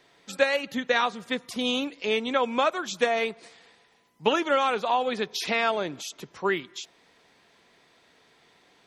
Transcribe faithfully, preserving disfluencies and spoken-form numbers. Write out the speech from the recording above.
Day two thousand fifteen, and you know, Mother's Day, believe it or not, is always a challenge to preach.